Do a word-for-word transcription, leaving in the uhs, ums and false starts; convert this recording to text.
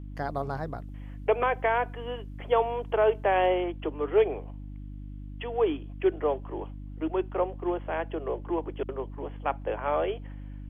ការដល់ណាហើយបាទដំណើរការគឺខ្ញុំត្រូវតែជំរុញជួយជនរងគ្រោះឬមួយក្រុមគ្រួសារជនរងគ្រោះបើជនរងគ្រោះស្លាប់ទៅហើយ